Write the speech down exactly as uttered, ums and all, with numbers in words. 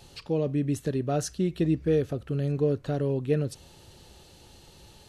Școala bibisteri baschi che di pe factunengo taro genocid